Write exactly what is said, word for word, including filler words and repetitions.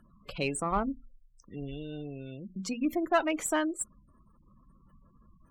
Kazon. Mm. Do you think that makes sense?